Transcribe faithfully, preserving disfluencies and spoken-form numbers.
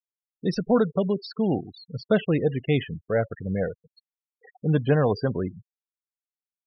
They supported public schools, especially education for African Americans, and the General Assembly